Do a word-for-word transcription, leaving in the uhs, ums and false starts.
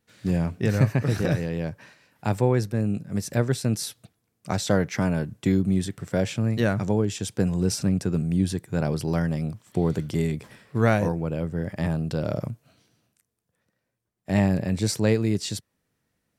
Yeah. You know? yeah, yeah, yeah. I've always been, I mean, ever since I started trying to do music professionally, yeah. I've always just been listening to the music that I was learning for the gig right. or whatever. And, uh, and, and just lately, it's just